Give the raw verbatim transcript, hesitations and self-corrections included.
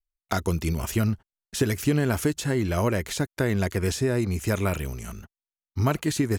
A continuación, seleccione la fecha y la hora exacta en la que desea iniciar la reunión. Marque si desea